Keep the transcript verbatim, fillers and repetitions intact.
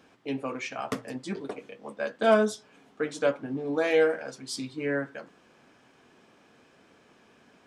in Photoshop and duplicate it. What that does, brings it up in a new layer, as we see here.